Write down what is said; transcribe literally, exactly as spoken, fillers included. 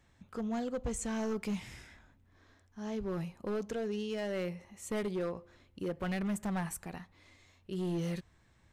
como algo pesado que, ay voy, otro día de ser yo y de ponerme esta máscara y de